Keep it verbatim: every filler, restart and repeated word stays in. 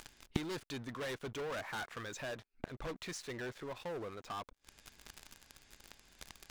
He lifted the gray fedora hat from his head and poked his finger through a hole in the top.